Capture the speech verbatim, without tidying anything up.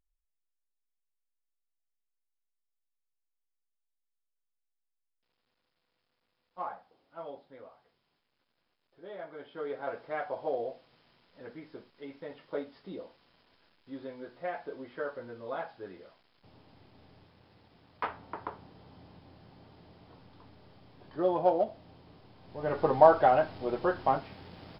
Hi, I'm Old Sneelock. Today I'm going to show you how to tap a hole in a piece of eighth inch plate steel using the tap that we sharpened in the last video. To drill the hole, we're going to put a mark on it with a brick punch